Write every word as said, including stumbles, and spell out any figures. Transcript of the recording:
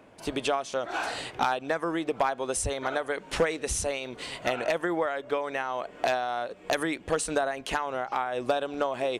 T B Joshua, I never read the Bible the same, I never pray the same, and everywhere I go now, uh, every person that I encounter, I let them know, hey,